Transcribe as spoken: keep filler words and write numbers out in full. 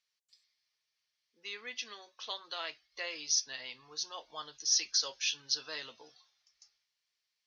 The original Klondike Days name was not one of the six options available.